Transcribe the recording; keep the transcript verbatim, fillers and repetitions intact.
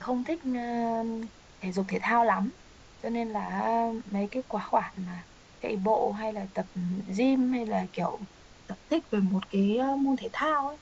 không thích uh, thể dục thể thao lắm, cho nên là mấy cái quả khoản mà chạy bộ hay là tập gym hay là kiểu tập thích về một cái môn thể thao ấy